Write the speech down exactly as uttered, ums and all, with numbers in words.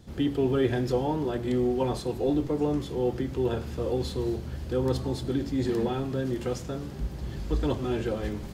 People very hands-on, like you want to solve all the problems, or people have uh, also their own responsibilities, you rely on them, you trust them? What kind of manager are you?